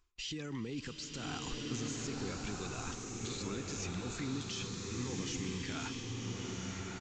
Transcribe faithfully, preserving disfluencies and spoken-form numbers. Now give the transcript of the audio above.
Hair Makeup Style za всекоја пригода. Дозволете си нов имидж, нова шминка.